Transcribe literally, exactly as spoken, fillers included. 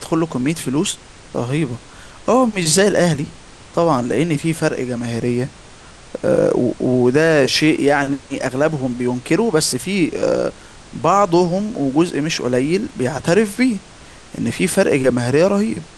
تدخل له كمية فلوس رهيبة. اه مش زي الاهلي طبعا، لان في فرق جماهيرية. آه، و- وده شيء يعني اغلبهم بينكروا، بس في آه، بعضهم وجزء مش قليل بيعترف بيه ان في فرق جماهيرية رهيب.